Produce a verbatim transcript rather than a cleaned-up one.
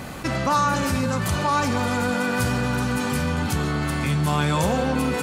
By the fire in my old